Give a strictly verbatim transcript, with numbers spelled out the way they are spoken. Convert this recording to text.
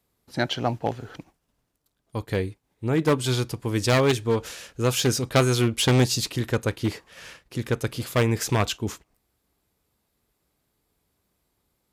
czy lampowych. No. Okej. Okay. No i dobrze, że to powiedziałeś, bo zawsze jest okazja, żeby przemycić kilka takich, kilka takich fajnych smaczków.